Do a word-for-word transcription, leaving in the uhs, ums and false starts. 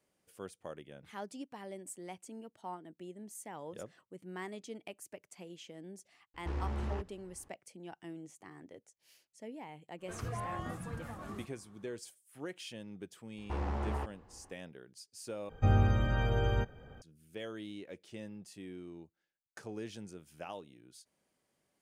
First part again. How do you balance letting your partner be themselves yep. with managing expectations and upholding, respecting your own standards? So yeah, I guess your standards are different. Because there's friction between different standards. So it's very akin to collisions of values.